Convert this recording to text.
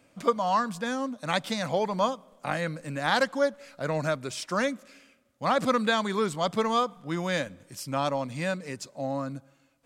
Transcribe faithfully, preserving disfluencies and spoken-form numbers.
put my arms down and I can't hold them up. I am inadequate. I don't have the strength. When I put them down, we lose. When I put them up, we win. It's not on him. It's on